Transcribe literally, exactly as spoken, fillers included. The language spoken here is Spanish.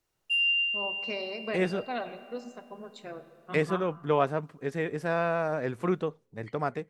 Ok, bueno, Eso, prepararlo en cruz está como chévere. eso lo, Ajá. lo vas a, ese, esa, el fruto del tomate,